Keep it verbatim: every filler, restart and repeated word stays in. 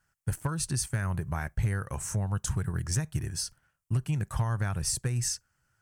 The first is founded by a pair of former Twitter executives looking to carve out a space